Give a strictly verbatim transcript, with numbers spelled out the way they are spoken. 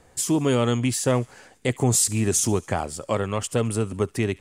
A sua maior ambição é conseguir a sua casa. Ora, nós estamos a debater aqui